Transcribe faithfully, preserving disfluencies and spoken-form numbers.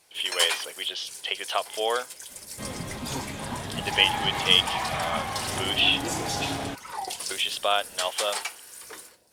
a few ways. Like we just take the top four and debate who would take uh, Boosh, Boosh's spot and Alpha.